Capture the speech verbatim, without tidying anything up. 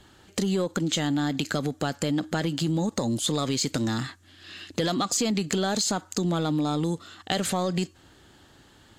Trio Kencana di Kabupaten Parigi Motong, Sulawesi Tengah. Dalam aksi yang digelar Sabtu malam lalu, Ervaldi